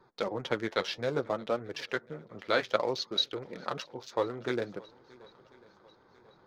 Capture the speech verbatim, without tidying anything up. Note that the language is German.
Darunter wird das schnelle Wandern mit Stöcken und leichter Ausrüstung in anspruchsvollem Gelände.